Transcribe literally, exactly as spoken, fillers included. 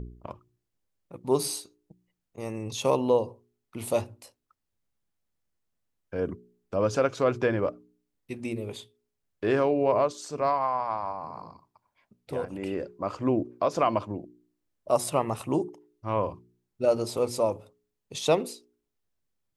آه. بص، يعني ان شاء الله الفهد. حلو. طب اسالك سؤال تاني بقى. اديني يا باشا. ايه هو اسرع طائر. يعني مخلوق، اسرع مخلوق؟ اسرع مخلوق. اه. لا ده سؤال صعب. الشمس.